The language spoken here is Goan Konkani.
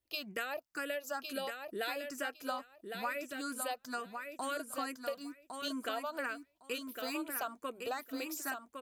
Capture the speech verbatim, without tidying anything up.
की डार्क कलर जातलो, लाईट जातलो, व्हाईट यूज जातलो, और खंय तरी पिंका वांगडा एक फेंट सामको ब्लॅक मिक्स सामको